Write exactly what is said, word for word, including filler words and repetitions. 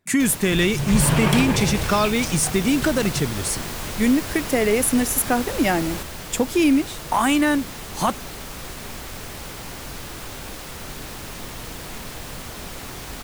iki yüz TL'ye istediğin çeşit kahveyi istediğin kadar içebilirsin. Günlük kırk TL'ye sınırsız kahve mi yani? Çok iyiymiş. Aynen. Hat